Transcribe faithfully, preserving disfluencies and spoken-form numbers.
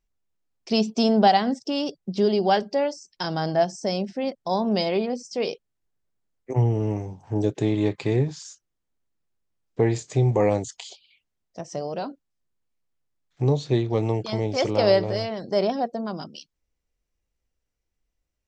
Christine Baranski, Julie Walters, Amanda Seyfried o Meryl Streep. Mm, yo te diría que es Christine Baranski. ¿Estás seguro? No sé, igual nunca me Tienes, hizo tienes que la, verte, la... deberías verte Mamma Mía.